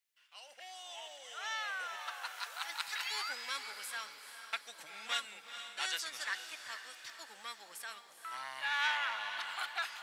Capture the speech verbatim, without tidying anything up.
탁구공만 보고 싸웁니다. 탁구공만 낮아지는 선수 라켓하고 탁구공만 보고 싸울 겁니다. 아...